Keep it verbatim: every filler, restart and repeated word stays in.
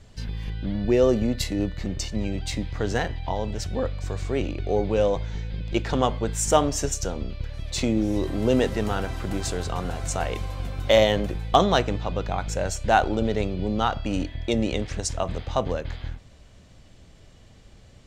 Will YouTube continue to present all of this work for free, or will it come up with some system to limit the amount of producers on that site? And unlike in public access, that limiting will not be in the interest of the public,